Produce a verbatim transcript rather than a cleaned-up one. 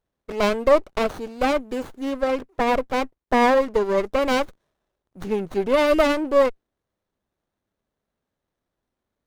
लंडत आशिल्ल्या Disney world पार्कांत पावल दवरतनाच झिणझिण्यो आयल्यो आंगभऱ.